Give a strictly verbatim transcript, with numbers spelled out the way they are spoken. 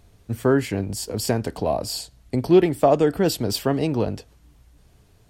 versions of Santa Claus, including Father Christmas from England.